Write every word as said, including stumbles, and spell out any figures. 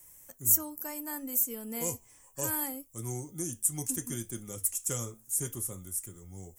紹介なんですよね。はい。あのね、いつも来てくれてるなつきちゃん生徒さんですけども、